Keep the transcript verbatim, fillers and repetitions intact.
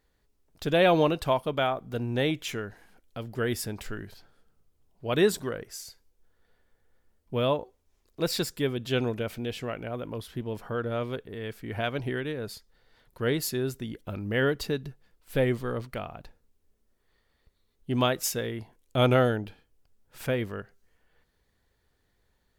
Today I want to talk about the nature of grace and truth. What is grace? Well, let's just give a general definition right now that most people have heard of. If you haven't, here it is. Grace is the unmerited favor of God. You might say unearned favor.